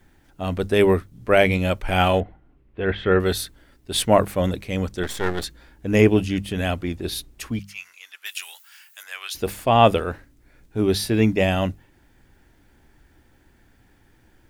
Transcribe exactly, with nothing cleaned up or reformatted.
uh, but they were bragging up how their service, the smartphone that came with their service, enabled you to now be this tweeting individual. And there was the father who was sitting down